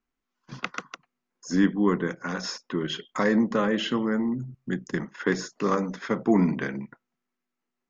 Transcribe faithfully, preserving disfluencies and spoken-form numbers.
Sie wurde erst durch Eindeichungen mit dem Festland verbunden.